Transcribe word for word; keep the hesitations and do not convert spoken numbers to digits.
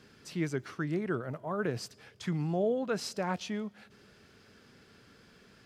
He is a creator, an artist, to mold a statue